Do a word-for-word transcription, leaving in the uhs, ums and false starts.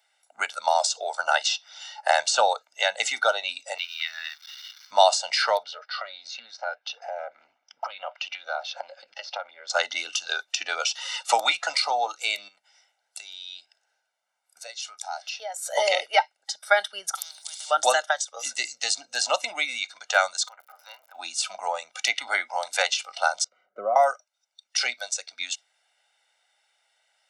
rid of the moss overnight. Um, so, and if you've got any any uh, moss on shrubs or trees, use that um, green up to do that. And this time of year is ideal to do, to do it. For weed control in the vegetable patch. Yes, okay. uh, yeah, to prevent weeds growing where they want well, to set vegetables. Th- there's there's nothing really you can put down that's going to prevent the weeds from growing, particularly where you're growing vegetable plants. There are treatments that can be used